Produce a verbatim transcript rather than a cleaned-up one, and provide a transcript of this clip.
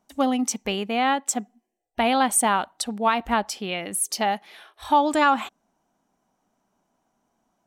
willing to be there, to bail us out, to wipe our tears, to hold our